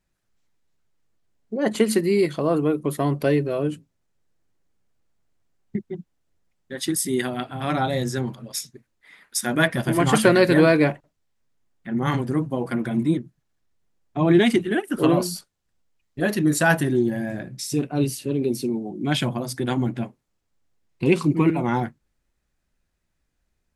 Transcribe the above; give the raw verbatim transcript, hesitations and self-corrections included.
لا تشيلسي دي خلاص بقى، كل سنة وأنت طيب يا راجل. لا تشيلسي ه- هار عليا الزمن خلاص. بس خلي بالك في ألفين ومانشستر وعشرة كانت يونايتد جامده. واجع. كان معاهم دروجبا وكانوا جامدين. هو اليونايتد اليونايتد ولم- خلاص. اليونايتد من ساعه ال- السير اليس فيرجنسون ومشى وخلاص كده هم انتهوا. تاريخهم كله مم. معاه.